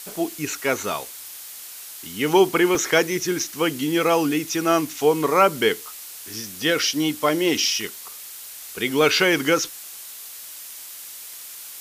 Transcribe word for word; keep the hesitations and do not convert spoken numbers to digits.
и сказал: «Его превосходительство генерал-лейтенант фон Раббек, здешний помещик, приглашает госп...